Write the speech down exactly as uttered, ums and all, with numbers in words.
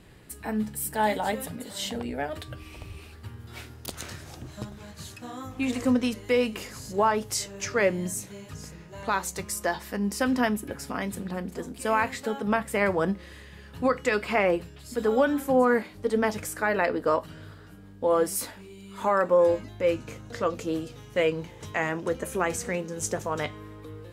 and skylights. I'm going to show you around. Usually come with these big white trims, plastic stuff, and sometimes it looks fine, sometimes it doesn't. So I actually thought the Max Air one worked okay, but the one for the Dometic skylight we got was horrible, big, clunky thing um, with the fly screens and stuff on it.